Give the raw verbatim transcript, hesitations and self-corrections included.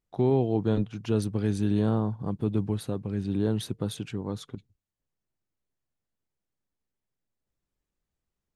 ou bien du jazz brésilien, un peu de bossa brésilienne. Je sais pas si tu vois ce que.